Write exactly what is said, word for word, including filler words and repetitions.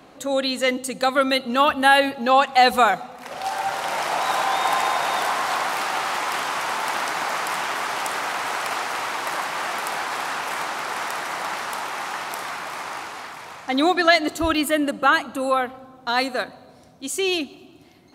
Tories into government. Not now, not ever. And you won't be letting the Tories in the back door either. You see,